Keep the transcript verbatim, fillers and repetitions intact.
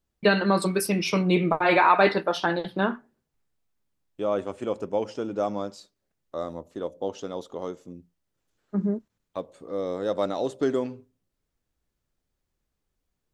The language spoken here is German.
Dann immer so ein bisschen schon nebenbei gearbeitet wahrscheinlich, ne? Ja, ich war viel auf der Baustelle damals, ähm, habe viel auf Baustellen ausgeholfen, Mhm. hab, äh, ja, war eine Ausbildung